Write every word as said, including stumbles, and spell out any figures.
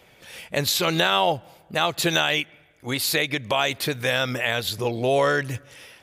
And so now, now tonight, we say goodbye to them as the Lord